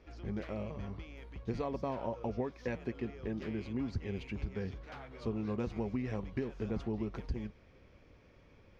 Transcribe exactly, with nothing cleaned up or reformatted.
and uh, it's all about a, a work ethic in, in, in this music industry today. So you know that's what we have built, and that's what we'll continue.